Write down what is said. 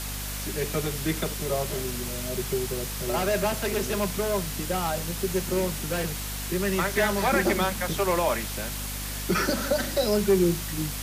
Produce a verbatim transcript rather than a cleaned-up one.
È stato ben catturato, ha ricevuto la scala. Vabbè, basta che siamo pronti, dai, mettete pronti, dai. Prima iniziamo. Anche, guarda che manca solo Loris, eh. Manco che ho scritto.